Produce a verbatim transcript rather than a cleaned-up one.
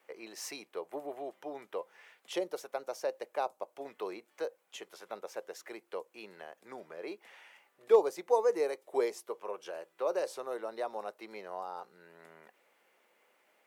il sito w w w punto centosettantasette k punto i t, centosettantasette scritto in numeri, dove si può vedere questo progetto. Adesso noi lo andiamo un attimino a,